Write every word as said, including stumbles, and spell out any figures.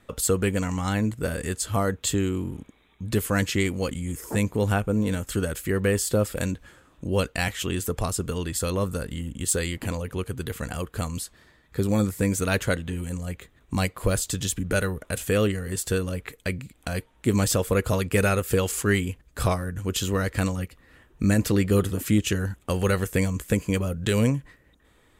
so big in our mind that it's hard to differentiate what you think will happen, you know, through that fear-based stuff and what actually is the possibility. So I love that you, you say you kind of like look at the different outcomes, because one of the things that I try to do in like my quest to just be better at failure is to like, I, I give myself what I call a get out of fail free card, which is where I kind of like mentally go to the future of whatever thing I'm thinking about doing